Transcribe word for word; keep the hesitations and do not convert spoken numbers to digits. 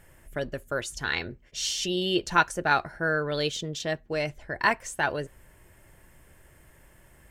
for the first time. She talks about her relationship with her ex that was